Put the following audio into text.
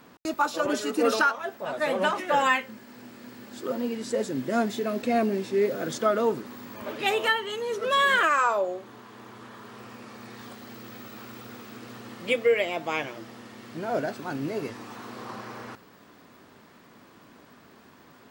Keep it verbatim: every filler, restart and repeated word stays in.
If I show this shit to the shop. Okay, don't start. This little nigga just said some dumb shit on camera and shit. I gotta start over. Okay, he got it in his mouth. Give her the albino. No, that's my nigga.